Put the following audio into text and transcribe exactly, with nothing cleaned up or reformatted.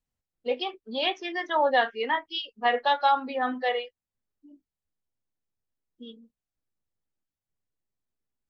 लेकिन ये चीजें जो हो जाती है ना कि घर का काम भी हम करें। हम्म,